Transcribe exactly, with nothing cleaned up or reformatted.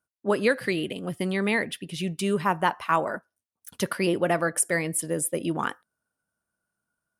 what you're creating within your marriage, because you do have that power to create whatever experience it is that you want.